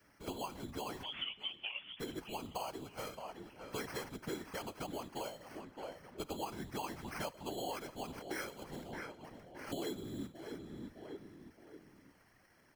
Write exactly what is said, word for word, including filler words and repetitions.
The one who joins is this one body with her. But it says the two shall become one flesh. But the one who joins himself to the Lord is one spirit with him.